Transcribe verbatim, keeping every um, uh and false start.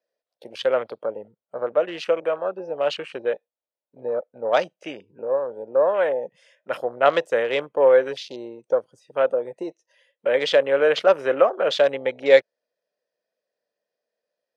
כאילו של המטופלים, אבל בא לי לשאול גם עוד איזה משהו שזה נורא איטי, לא, ולא, אנחנו אמנם מציירים פה איזושהי, טוב, חשיפה הדרגתית, ברגע שאני עולה לשלב זה לא אומר שאני מגיע